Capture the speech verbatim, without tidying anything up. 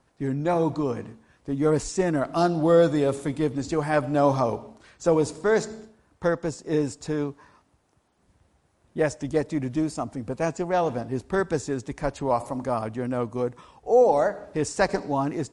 You're no good. That you're a sinner, unworthy of forgiveness. You have no hope. So his first purpose is to, yes, to get you to do something, but that's irrelevant. His purpose is to cut you off from God. You're no good. Or his second one is